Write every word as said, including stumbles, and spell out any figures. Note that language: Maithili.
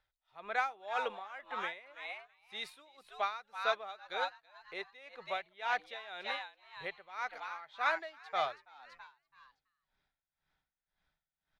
हमरा वॉलमार्ट में शिशु उत्पाद सबहक एतेक बढ़िया चयन भेटबाक आशा नहीं छल।